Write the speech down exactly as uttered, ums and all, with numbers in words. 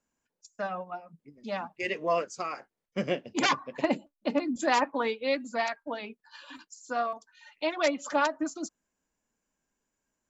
So uh, yeah, get it while it's hot. Yeah, exactly, exactly. So anyway, Scott, this was